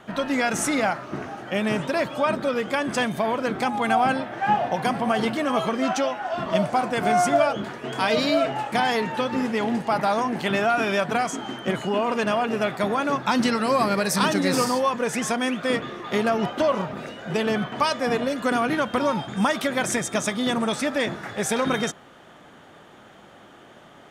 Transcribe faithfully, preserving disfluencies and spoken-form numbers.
Toti García en el tres cuartos de cancha en favor del campo de Naval, o campo mallequino, mejor dicho, en parte defensiva. Ahí cae el Toti de un patadón que le da desde atrás el jugador de Naval de Talcahuano. Ángelo Novoa, me parece mucho que es. Ángelo Novoa, precisamente el autor del empate del elenco de navalino. Perdón, Michael Garcés, casaquilla número siete, es el hombre que...